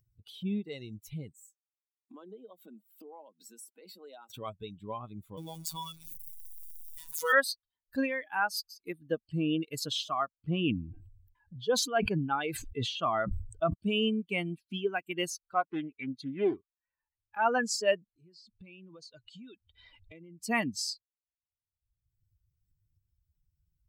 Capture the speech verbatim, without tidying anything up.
acute and intense. My knee often throbs, especially after I've been driving for a long time. First, Claire asks if the pain is a sharp pain. Just like a knife is sharp, a pain can feel like it is cutting into you. Alan said his pain was acute and intense.